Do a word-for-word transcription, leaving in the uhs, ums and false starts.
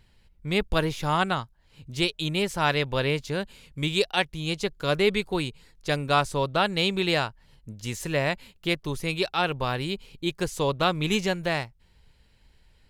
में परेशान आं जे इ'नें सारे ब'रें च मिगी हट्टियें च कदें बी कोई चंगा सौदा नेईं मिलेआ जिसलै के तुसें गी हर बारी इक सौदा मिली जंदा ऐ।